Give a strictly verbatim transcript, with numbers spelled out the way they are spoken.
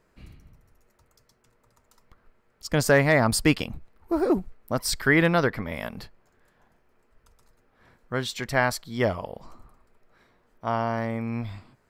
It's going to say, hey, I'm speaking. Woohoo! Let's create another command. Register task yell. I'm